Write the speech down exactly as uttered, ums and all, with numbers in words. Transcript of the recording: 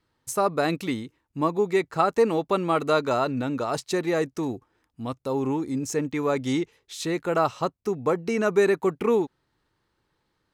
ಹೊಸಾ ಬ್ಯಾಂಕ್ಲಿ ಮಗುಗೆ ಖಾತೆನ್ ಓಪನ್ ಮಾಡ್ದಾಗ ನಂಗ್ ಆಶ್ಚರ್ಯ ಆಯ್ತು ಮತ್ ಅವ್ರು ಇನ್ಸೆಂಟಿವ್ ಆಗಿ ಶೇಕಡ ಹತ್ತು ಬಡ್ಡಿನ ಬೇರೆ ಕೊಟ್ರು.